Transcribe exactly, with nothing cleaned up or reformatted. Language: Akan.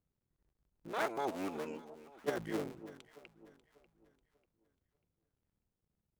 na mahu no yɛ aduonu.